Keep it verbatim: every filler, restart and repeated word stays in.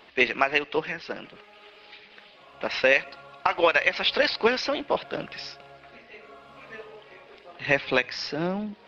Veja, mas aí eu estou rezando. Tá certo? Agora, essas três coisas são importantes. Reflexão,